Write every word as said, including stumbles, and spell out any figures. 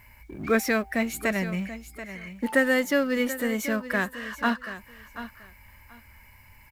ご紹介したらね。歌大丈夫でしたでしょうか？あ、